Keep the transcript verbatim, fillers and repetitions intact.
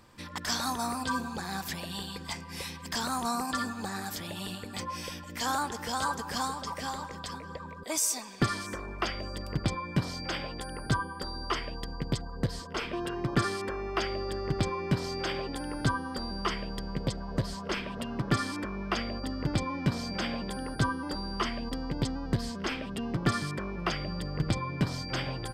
I call on you, my friend. I call on you, my friend. I call, the call, the call, the call, the call. Listen.